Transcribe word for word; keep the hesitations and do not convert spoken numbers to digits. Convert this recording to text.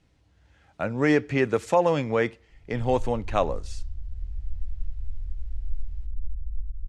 and reappeared the following week in Hawthorn colours.